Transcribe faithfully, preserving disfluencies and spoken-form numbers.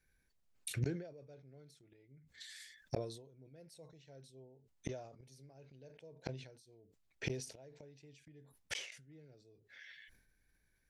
Will mir aber bald einen neuen zulegen. Aber so im Moment zocke ich halt so, ja, mit diesem alten Laptop kann ich halt so P S drei Qualitätsspiele spielen, also